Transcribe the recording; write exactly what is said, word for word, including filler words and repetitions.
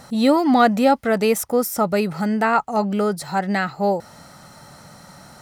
यो मध्य प्रदेशको सबैभन्दा अग्लो झरना हो।